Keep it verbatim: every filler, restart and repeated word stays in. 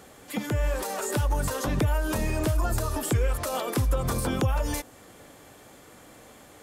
С тобой зажигали, на глазах у всех так, будто танцевали.